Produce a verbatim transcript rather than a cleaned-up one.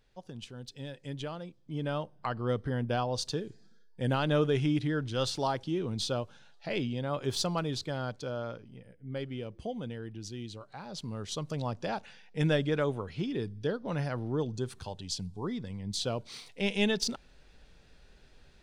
health insurance. And, and Johnny, you know, I grew up here in Dallas too, and I know the heat here just like you. And so, hey, you know, if somebody's got uh, maybe a pulmonary disease or asthma or something like that, and they get overheated, they're going to have real difficulties in breathing. And so, and, and it's not